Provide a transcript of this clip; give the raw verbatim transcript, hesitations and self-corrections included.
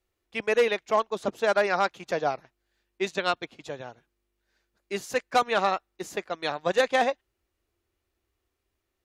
कि मेरे इलेक्ट्रॉन को सबसे ज्यादा यहां खींचा जा रहा है, इस जगह पे खींचा जा रहा है, इससे कम यहां, इससे कम यहां। वजह क्या है?